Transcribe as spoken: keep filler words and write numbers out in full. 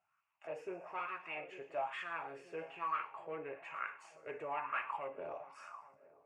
This included the introduction of the circular corner charts adorned by corbels.